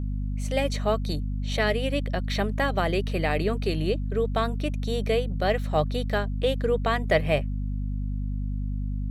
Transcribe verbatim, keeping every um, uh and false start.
Sledge hockey शारीरिक अक्षमता वाले खिलाड़ियों के लिए रूपांकित की गई बर्फ हॉकी का एक रूपांतर है।